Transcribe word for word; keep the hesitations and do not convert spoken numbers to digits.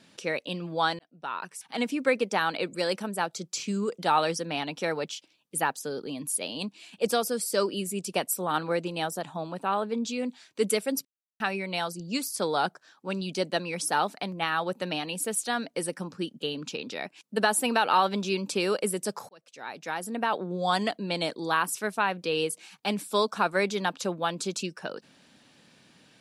in one box. And if you break it down, it really comes out to two dollars a manicure, which is absolutely insane. It's also so easy to get salon-worthy nails at home with Olive and June. The difference how your nails used to look when you did them yourself and now with the Mani system is a complete game changer. The best thing about Olive and June too is it's a quick dry. Dries in about one minute, lasts for five days, and full coverage in up to one to two coats.